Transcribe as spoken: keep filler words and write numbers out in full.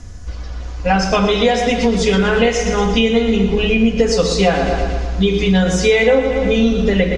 Las familias disfuncionales no tienen ningún límite social, ni financiero ni intelectual.